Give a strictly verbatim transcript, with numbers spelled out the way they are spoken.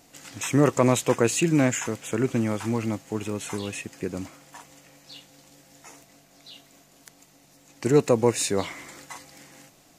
Восьмерка настолько сильная, что абсолютно невозможно пользоваться велосипедом. Трет обо все.